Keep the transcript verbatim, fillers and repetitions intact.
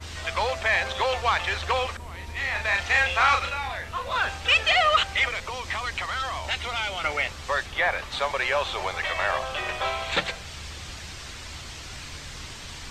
The gold pens, gold watches, gold coins, and that ten thousand dollars. I won. Me too. Even a gold-colored Camaro. That's what I want to win. Forget it. Somebody else will win the Camaro.